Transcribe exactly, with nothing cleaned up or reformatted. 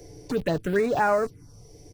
with that three hour